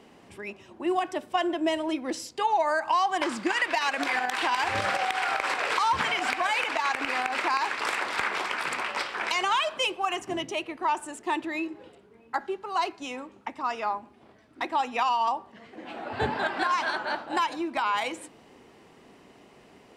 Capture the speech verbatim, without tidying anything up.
We want to fundamentally restore all that is good about America, all that is right about America. And I think what it's going to take across this country are people like you. I call y'all. I call y'all. not, not you guys.